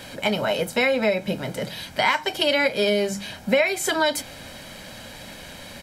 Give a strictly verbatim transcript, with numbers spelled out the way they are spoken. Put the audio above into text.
Anyway, it's very, very pigmented. The applicator is very similar to